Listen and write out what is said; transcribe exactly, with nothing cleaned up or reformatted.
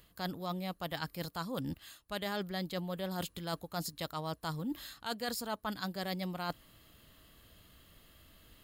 kan uangnya pada akhir tahun. Padahal belanja modal harus dilakukan sejak awal tahun agar serapan anggarannya merata.